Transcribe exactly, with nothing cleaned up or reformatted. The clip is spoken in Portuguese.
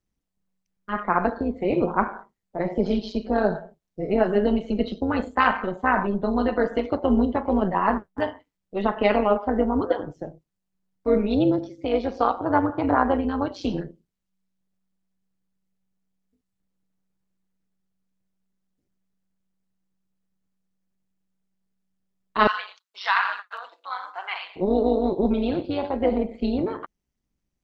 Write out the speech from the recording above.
acaba que, sei lá, parece que a gente fica... Eu, às vezes eu me sinto tipo uma estátua, sabe? Então, quando eu percebo que eu estou muito acomodada, eu já quero logo fazer uma mudança. Por mínima que seja, só para dar uma quebrada ali na rotina. Ah, já mudou de plano também. O, o, o menino que ia fazer medicina,